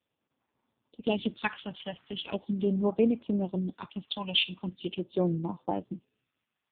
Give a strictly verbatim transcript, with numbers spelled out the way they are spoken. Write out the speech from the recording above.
Die gleiche Praxis lässt sich auch in den nur wenig jüngeren apostolischen Konstitutionen nachweisen.